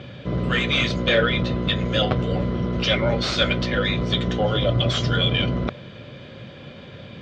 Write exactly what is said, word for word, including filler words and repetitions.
Grady is buried in Melbourne General Cemetery, Victoria, Australia.